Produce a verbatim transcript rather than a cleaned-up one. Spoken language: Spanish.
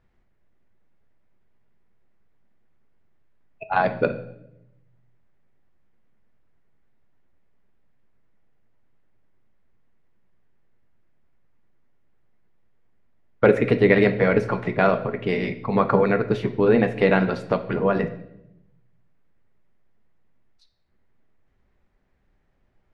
Exacto. Pero es que que llegue alguien peor es complicado porque como acabó Naruto Shippuden es que eran los top globales.